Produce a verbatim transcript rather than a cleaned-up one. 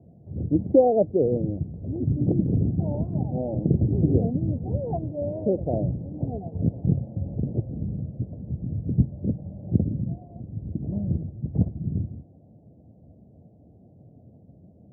유치와 같아. 이게 되게 좋다. 어. 이게 너무 이상한 게. 세상.